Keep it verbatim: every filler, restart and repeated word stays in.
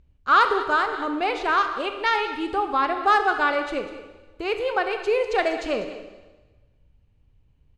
આ દુકાન હંમેશા એકના એક ગીતો વારંવાર વગાડે છે, તેથી મને ચીડ ચડે છે.